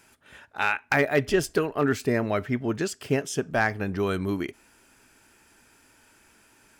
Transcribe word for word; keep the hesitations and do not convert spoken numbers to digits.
Uh, I, I just don't understand why people just can't sit back and enjoy a movie.